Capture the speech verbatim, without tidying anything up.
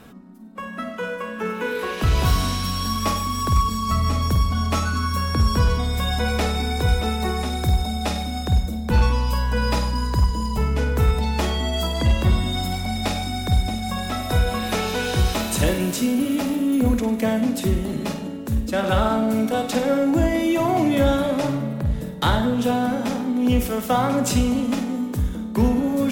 曾经有种感觉，想让它成为永远，安然一份放弃。